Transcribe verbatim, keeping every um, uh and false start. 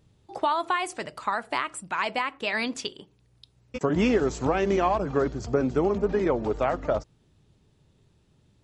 Qualifies for the Carfax buyback guarantee. For years, Ramey Auto Group has been doing the deal with our customers.